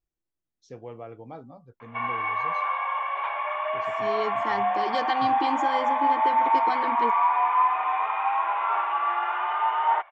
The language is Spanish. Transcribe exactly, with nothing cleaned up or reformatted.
se vuelva algo mal, ¿no? Dependiendo de los dos. Eso sí, que... exacto. Yo también pienso eso, fíjate, porque cuando empecé